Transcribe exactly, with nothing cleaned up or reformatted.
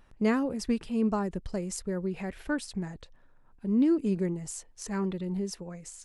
Now, as we came by the place where we had first met, a new eagerness sounded in his voice.